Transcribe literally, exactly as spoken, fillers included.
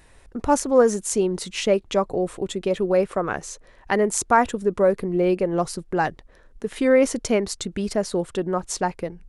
Impossible as it seemed to shake Jock off or to get away from us, and in spite of the broken leg and loss of blood, the furious attempts to beat us off did not slacken.